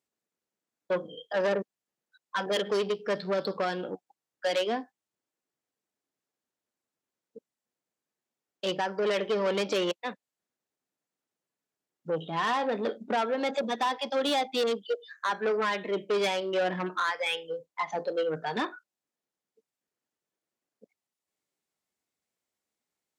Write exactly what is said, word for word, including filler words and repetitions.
तो अगर अगर कोई दिक्कत हुआ तो कौन करेगा? एक आध दो लड़के होने चाहिए ना। बेटा मतलब प्रॉब्लम ऐसे बता के थोड़ी आती है कि आप लोग वहाँ ट्रिप पे जाएँगे और हम आ जाएँगे, ऐसा तो नहीं होता ना।